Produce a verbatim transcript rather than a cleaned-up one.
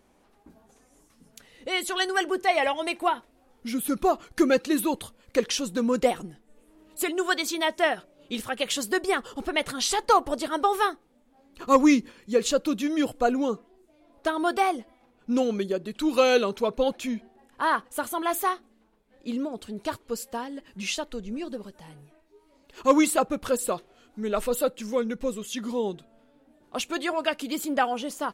Et sur les nouvelles bouteilles, alors on met quoi? Je sais pas, que mettent les autres? Quelque chose de moderne. C'est le nouveau dessinateur. Il fera quelque chose de bien. On peut mettre un château pour dire un bon vin. Ah oui, il y a le château du Mur, pas loin. T'as un modèle? Non, mais il y a des tourelles, un toit pentu. Ah, ça ressemble à ça? Il montre une carte postale du château du Mur de Bretagne. Ah oui, c'est à peu près ça. Mais la façade, tu vois, elle n'est pas aussi grande. Ah, je peux dire au gars qui dessine d'arranger ça.